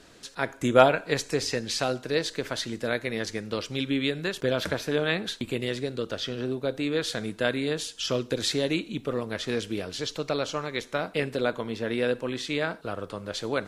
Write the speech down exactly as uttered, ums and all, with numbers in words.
activar este censal tres que facilitarà que n'hi hagi dos mil viviendes per als castellonencs i que n'hi hagi dotacions educatives, sanitàries, sol terciari i prolongació dels vials. És tota la zona que està entre la comissaria de policia, la rotonda següent.